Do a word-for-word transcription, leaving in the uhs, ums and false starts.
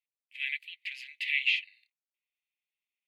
Clinical presentation.